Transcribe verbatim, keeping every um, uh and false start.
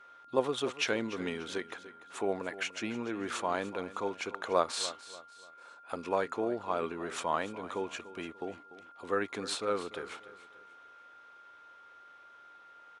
Lovers of chamber music form an extremely refined and cultured class, and like all highly refined and cultured people, are very conservative.